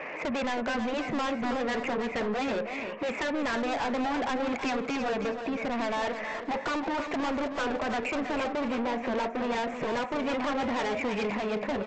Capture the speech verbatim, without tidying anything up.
दिनांक वीस मार्च दोन हजार चोवीस अन्वये इसम नामे अनमोल अनिल केवटे वय बत्तीस राहणार मुक्काम पोस्ट मंद्रुप तालुका दक्षिण सोलापूर जिल्हा सोलापूर या सोलापूर जिल्हा व धाराशिव जिल्हा येथून